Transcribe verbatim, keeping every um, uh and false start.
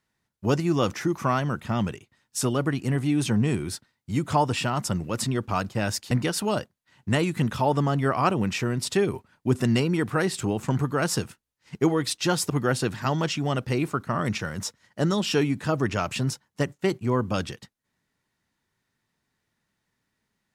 Whether you love true crime or comedy, celebrity interviews or news, you call the shots on what's in your podcast. And guess what? Now you can call them on your auto insurance too with the Name Your Price tool from Progressive. It works just the Progressive how much you want to pay for car insurance, and they'll show you coverage options that fit your budget.